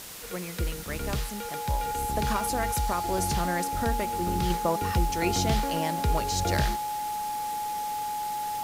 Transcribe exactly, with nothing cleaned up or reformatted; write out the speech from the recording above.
when you're getting breakouts and pimples. The Cosrx Propolis Toner is perfect when you need both hydration and moisture.